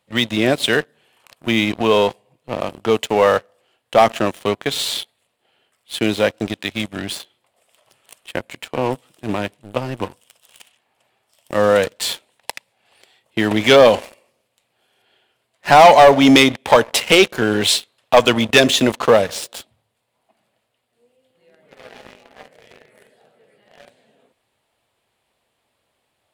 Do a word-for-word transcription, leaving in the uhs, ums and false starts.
read the answer, we will uh, go to our doctrinal focus as soon as I can get to Hebrews chapter twelve in my Bible. All right. Here we go. How are we made partakers of the redemption of Christ?